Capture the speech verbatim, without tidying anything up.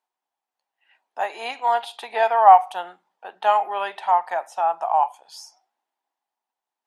They eat lunch together often, but don't really talk outside the office.